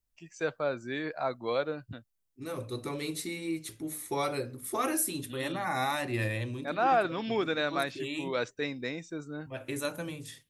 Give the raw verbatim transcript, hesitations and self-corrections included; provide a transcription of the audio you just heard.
que que você ia fazer agora? Não, totalmente, tipo, fora. Fora, assim, tipo, é na Hum. área, é É muito na área, não interessante, muda, eu né? Mas, tipo, gostei. as tendências, né? Mas- Exatamente.